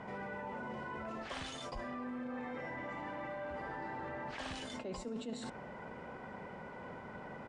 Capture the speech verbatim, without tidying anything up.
Okay, so we just